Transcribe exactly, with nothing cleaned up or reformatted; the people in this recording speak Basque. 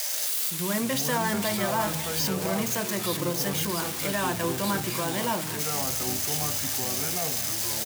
Duen beste abantaila bat, sinkronizatzeko prozesua erabat automatikoa dela da.